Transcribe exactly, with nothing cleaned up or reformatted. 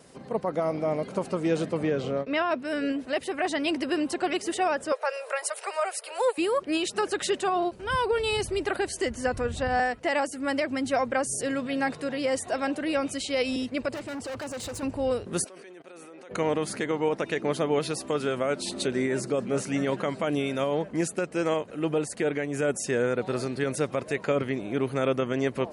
Propaganda, no kto w to wierzy, to wierzy. Miałabym lepsze wrażenie, gdybym cokolwiek słyszała, co pan Bronisław Komorowski mówił, niż to, co krzyczą. No ogólnie jest mi trochę wstyd za to, że teraz w mediach będzie obraz Lublina, który jest awanturujący się i nie potrafiący okazać szacunku. Wystąpienie prezydenta Komorowskiego było tak, jak można było się spodziewać, czyli zgodne z linią kampanijną. Niestety, no, lubelskie organizacje reprezentujące partię Korwin i Ruch Narodowy nie, po,